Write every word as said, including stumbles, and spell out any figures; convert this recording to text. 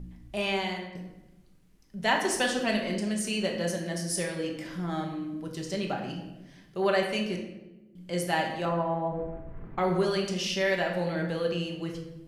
And that's a special kind of intimacy that doesn't necessarily come with just anybody. But what I think is that y'all are willing to share that vulnerability with